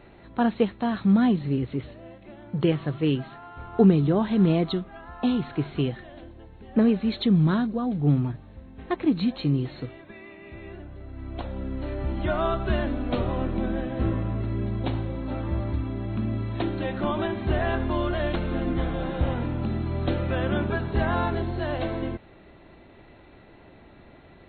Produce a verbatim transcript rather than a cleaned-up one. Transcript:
para acertar mais vezes. Dessa vez, o melhor remédio é esquecer. Não existe mágoa alguma. Acredite nisso. Yo te envolvé, te comencé por extrañar, pero empecé a necesitar.